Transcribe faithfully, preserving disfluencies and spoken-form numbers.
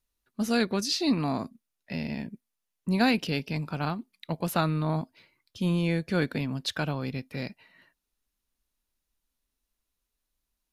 まあ、そういうご自身の、えー、苦い経験からお子さんの金融教育にも力を入れて、